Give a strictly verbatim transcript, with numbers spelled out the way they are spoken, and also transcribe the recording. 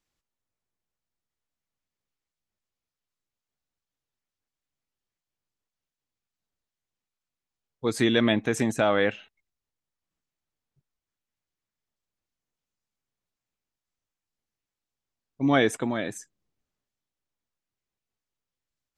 Posiblemente sin saber. ¿Cómo es? ¿Cómo es?